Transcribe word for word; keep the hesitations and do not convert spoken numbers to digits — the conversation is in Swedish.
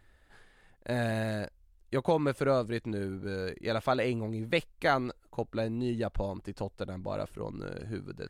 Eh, jag kommer för övrigt nu, eh, i alla fall en gång i veckan, koppla en ny japan till Tottenham bara från eh, huvudet